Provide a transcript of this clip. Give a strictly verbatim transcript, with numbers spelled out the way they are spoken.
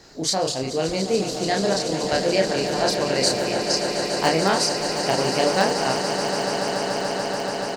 usados habitualmente y vigilando las convocatorias realizadas por redes sociales. Además, la policía local ha